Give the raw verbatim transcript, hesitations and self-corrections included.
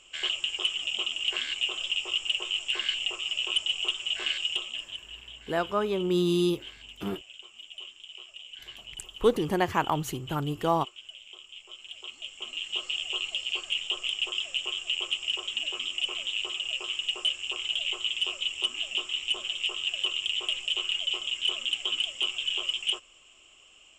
แล้วก็ยังมี พูดถึงธนาคารออมสินตอนนี้ก็